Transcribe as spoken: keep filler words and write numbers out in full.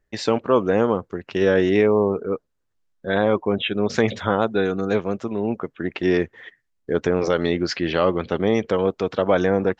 Isso é um problema, porque aí eu, eu, é, eu continuo sentado, eu não levanto nunca, porque eu tenho uns amigos que jogam também, então eu tô trabalhando